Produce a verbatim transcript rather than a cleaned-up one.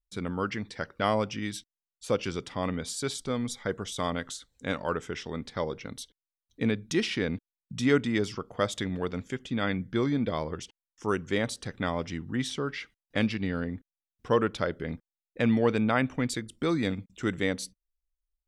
in emerging technologies such as autonomous systems, hypersonics, and artificial intelligence. In addition, D O D is requesting more than fifty-nine billion dollars for advanced technology research, engineering, prototyping, and more than nine point six billion dollars to advance